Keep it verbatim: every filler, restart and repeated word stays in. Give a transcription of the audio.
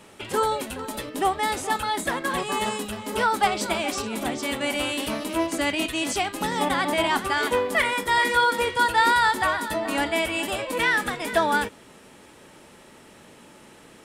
Tu, lumea să mă zănui, iubește și fă ce vrei. Să ridice mâna dreapta, preda iubit odată, eu le ridic prea mânătoa.